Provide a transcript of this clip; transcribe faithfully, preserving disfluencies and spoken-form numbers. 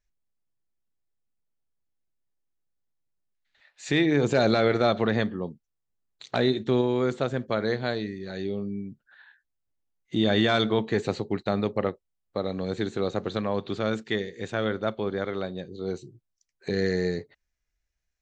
Sí, o sea, la verdad, por ejemplo, ahí tú estás en pareja y hay un y hay algo que estás ocultando para, para no decírselo a esa persona, o tú sabes que esa verdad podría relañar, res- eh,